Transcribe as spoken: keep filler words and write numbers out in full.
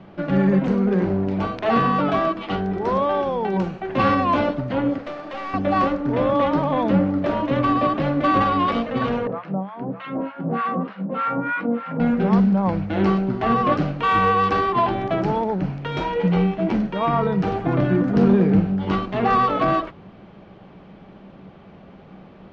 Darling.